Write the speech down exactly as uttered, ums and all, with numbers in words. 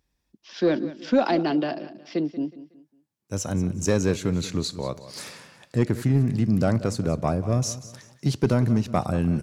für, füreinander finden. Das ist ein sehr, sehr schönes Schlusswort. Elke, vielen lieben Dank, dass du dabei warst. Ich bedanke mich bei allen